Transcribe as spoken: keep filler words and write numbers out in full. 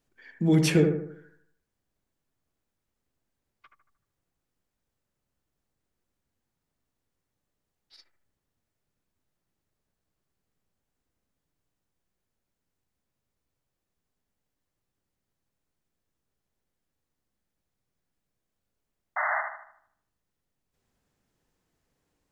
Mucho.